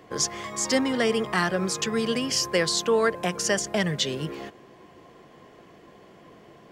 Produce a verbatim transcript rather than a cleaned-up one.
stimulating atoms to release their stored excess energy